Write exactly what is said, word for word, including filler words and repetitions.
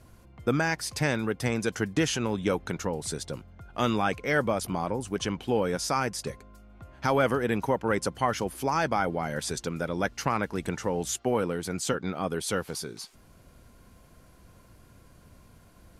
The MAX ten retains a traditional yoke control system, unlike Airbus models which employ a side stick. However, it incorporates a partial fly-by-wire system that electronically controls spoilers and certain other surfaces.